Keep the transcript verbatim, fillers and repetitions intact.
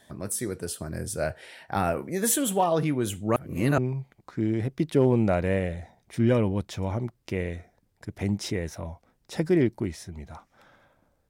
Let's see what this one is. Uh, uh, this was while he was running. 그 햇빛 좋은 날에 줄리아 로버츠와 함께 그 벤치에서 책을 읽고 있습니다.